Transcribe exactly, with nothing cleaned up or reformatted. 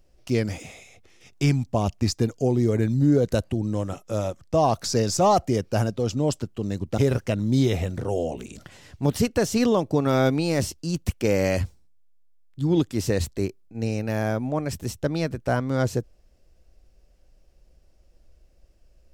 kaikkien empaattisten olioiden myötätunnon ö, taakseen. Saatiin, että hänet olisi nostettu niin kuin tämän herkän miehen rooliin. Mutta sitten silloin, kun ö, mies itkee julkisesti, niin ö, monesti sitä mietitään myös, että